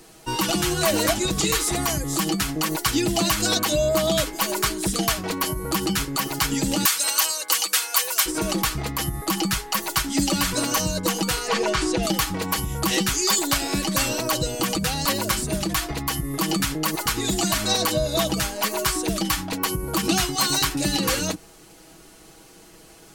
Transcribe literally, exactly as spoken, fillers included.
Thank you, Jesus. You are God all by yourself. You are God all by yourself. You are God all by yourself. And you are God all by yourself. You are God all by yourself. No one can help.